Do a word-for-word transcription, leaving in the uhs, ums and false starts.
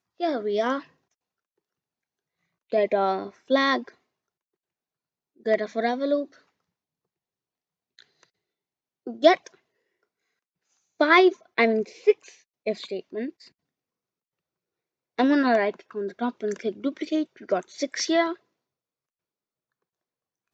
Here we are. Get a flag, get a forever loop, get five, I mean six if statements. I'm gonna right click on the top and click duplicate. We got six here.